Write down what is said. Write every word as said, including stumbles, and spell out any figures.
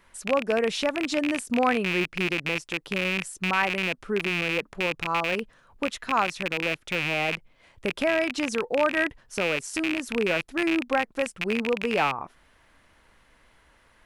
"We'll go to Scheveningen this morning," repeated Mister King, smiling approvingly at poor Polly, which caused her to lift her head. "The carriages are ordered, so as soon as we are through breakfast we will be off."